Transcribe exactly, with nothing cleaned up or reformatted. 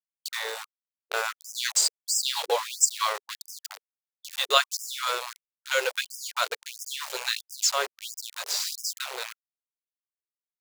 to um, use Steel or E C R. If you'd like to um, learn a bit about the Greek steel and the E C side, please do this system.